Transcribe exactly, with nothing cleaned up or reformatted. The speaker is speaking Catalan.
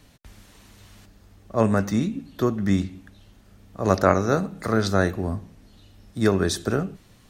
Al matí, tot vi; a la tarda, res d'aigua; i al vespre?